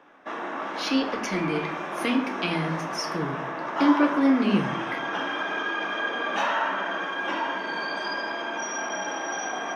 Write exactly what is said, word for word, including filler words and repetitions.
She attended Saint Anne's School in Brooklyn, New York.